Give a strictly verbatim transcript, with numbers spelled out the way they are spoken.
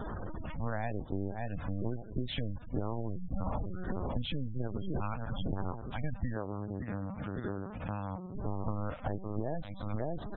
We're at it, dude. At it, dude. We should go. We should never stop. I gotta figure out what we're doing. Um, uh, I guess, I guess.